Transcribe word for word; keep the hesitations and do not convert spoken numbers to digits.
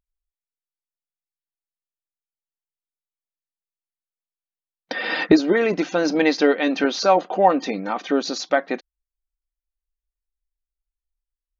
Israeli defense minister enters self-quarantine after a suspected